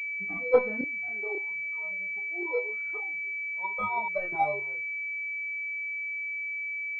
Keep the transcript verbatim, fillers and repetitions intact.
Gözünün içinde oluştuğu gibi doğru olsun, ondan beni almaz.